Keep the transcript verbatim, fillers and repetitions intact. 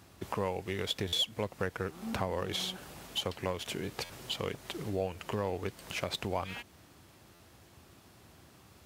to grow because this block breaker tower is so close to it, so it won't grow with just one.